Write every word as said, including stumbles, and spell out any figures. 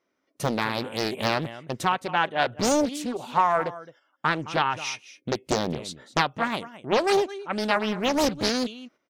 to nine a m and talked about uh, being too hard on Josh McDaniels. Now, Brian, really? I mean, are we really being